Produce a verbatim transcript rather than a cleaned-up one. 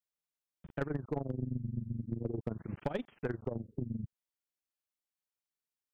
everything's going, you know, there's been some fights, there's been some